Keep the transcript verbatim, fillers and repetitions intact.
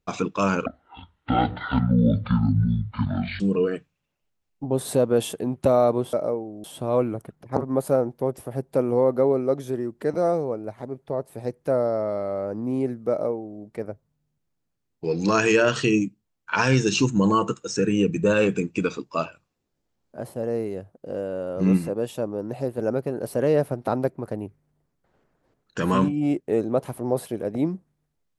في القاهرة. حاجات حلوة كده ممكن أزور. صورة وين؟ بص يا باشا، انت بص او هقول لك، انت حابب مثلا تقعد في حته اللي هو جو اللكجري وكده، ولا حابب تقعد في حته نيل بقى وكده؟ والله يا أخي، عايز أشوف مناطق أثرية بداية كده في القاهرة. اثريه. أه بص يا امم باشا، من ناحيه الاماكن الاثريه فانت عندك مكانين. تمام. في المتحف المصري القديم،